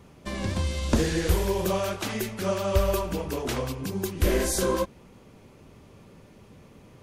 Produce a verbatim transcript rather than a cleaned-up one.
Leo hakika mwamba wangu Yesu.